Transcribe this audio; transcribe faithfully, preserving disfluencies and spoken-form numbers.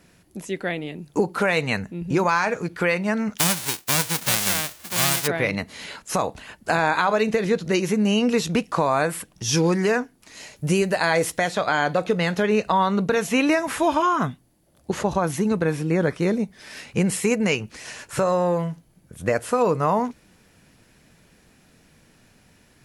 It's Ukrainian. Ukrainian. Mm-hmm. You are Ukrainian? Ukrainian. So, uh, our interview today is in English because Julia did a special uh, documentary on Brazilian forró. O forrozinho brasileiro aquele, in Sydney. So, that's all, no?